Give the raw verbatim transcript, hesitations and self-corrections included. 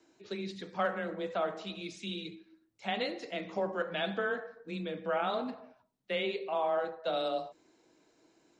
Pleased to partner with our T E C tenant and corporate member, Lehman Brown. They are the